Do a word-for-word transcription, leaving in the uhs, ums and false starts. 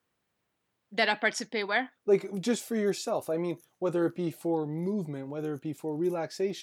That I participate where? Like, just for yourself. I mean, whether it be for movement, whether it be for relaxation.